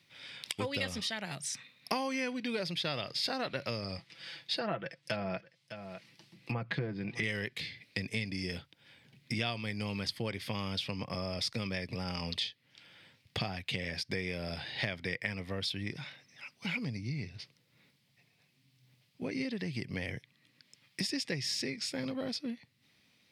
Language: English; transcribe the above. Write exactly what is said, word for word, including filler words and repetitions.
Oh, we got uh, some shout outs. Oh yeah, we do got some shout outs. Shout out to uh shout out to uh uh my cousin Eric in India. Y'all may know him as forty Fonz from uh Scumbag Lounge podcast. They uh have their anniversary. How many years? What year did they get married? Is this their sixth anniversary?